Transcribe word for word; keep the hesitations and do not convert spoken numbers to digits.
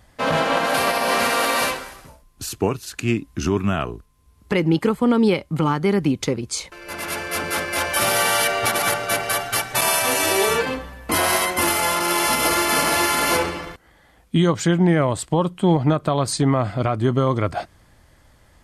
Sportski žurnal. Pred mikrofonom je Vlade Radičević. I opširnije o sportu na talasima Radio Beograda.